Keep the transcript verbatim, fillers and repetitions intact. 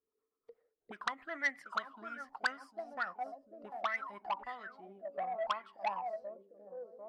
The complement of least close sets define a topology on Gauch S.